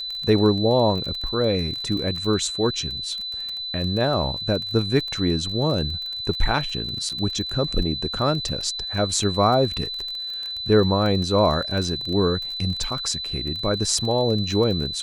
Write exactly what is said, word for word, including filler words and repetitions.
They were long a prey to adverse fortunes, and now that the victory is won, the passions which accompanied the contest have survived it. Their minds are, as it were, intoxicated by the small enjoyments